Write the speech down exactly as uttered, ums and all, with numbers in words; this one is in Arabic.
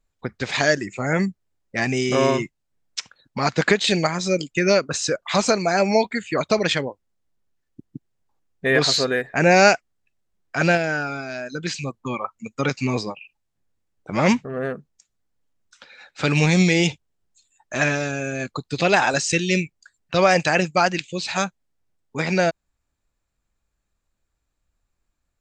كنت في حالي، فاهم يعني. اه. ما اعتقدش ان حصل كده، بس حصل معايا موقف يعتبر شبهه. ايه بص، حصل ايه؟ انا انا لابس نظاره نظاره نظر، تمام. تمام. فالمهم ايه، آه كنت طالع على السلم. طبعا انت عارف بعد الفسحه واحنا